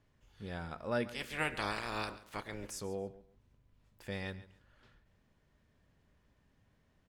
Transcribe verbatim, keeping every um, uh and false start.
Yeah, like if you're a diehard fucking Saw fan,